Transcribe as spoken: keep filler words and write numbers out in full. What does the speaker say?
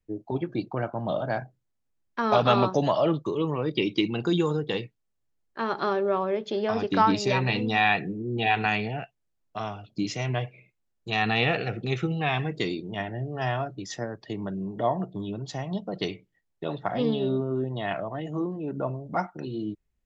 Cô giúp việc cô ra con mở ra. Ờ Ờ mà mà ờ cô mở luôn cửa luôn rồi đó chị chị mình cứ vô thôi chị. ờ ờ rồi để chị vô Ờ chị chị coi chị vòng xem vòng này, đi. nhà nhà này á. Ờ chị xem đây. Nhà này á là ngay phương Nam á chị, nhà này hướng Nam á thì sao thì mình đón được nhiều ánh sáng nhất á chị, chứ không phải như Ừ. nhà ở mấy hướng như Đông Bắc gì